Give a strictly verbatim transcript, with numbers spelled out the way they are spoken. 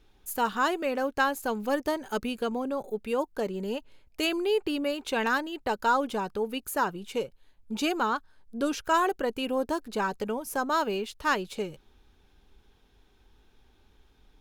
સહાય મેળવતા સંવર્ધન અભિગમોનો ઉપયોગ કરીને તેમની ટીમે ચણાની ટકાઉ જાતો વિકસાવી છે, જેમાં દુષ્કાળ પ્રતિરોધક જાતનો સમાવેશ થાય છે.